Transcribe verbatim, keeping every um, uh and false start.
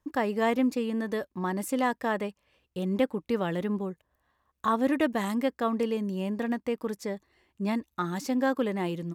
കൈകാര്യം ചെയ്യുന്നത് മനസിലാക്കാതെ എൻറെ കുട്ടി വളരുമ്പോൾ അവരുടെ ബാങ്ക് അക്കൗണ്ടിലെ നിയന്ത്രണത്തെക്കുറിച്ച് ഞാൻ ആശങ്കാകുലനായിരുന്നു.